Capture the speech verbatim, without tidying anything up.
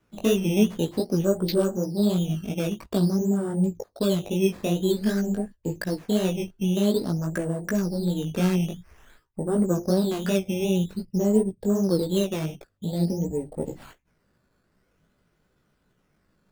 Okuzaguza abo boona abarikutamu amaani kukora kubeesaho ihanga eka zaabo nari amagara gaabo omu Uganda oba nibakora na gavumenti nari ebitongore by'abantu nari nibeekoresa.